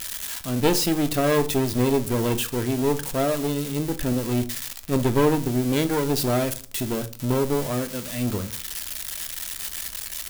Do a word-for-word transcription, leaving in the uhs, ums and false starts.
On this he retired to his native village, where he lived quietly and independently and devoted the remainder of his life to the noble art of angling.